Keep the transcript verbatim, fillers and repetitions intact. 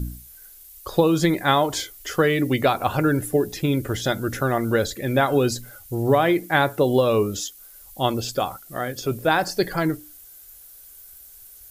closing out trade, we got one hundred fourteen percent return on risk, and that was right at the lows on the stock. All right, so that's the kind of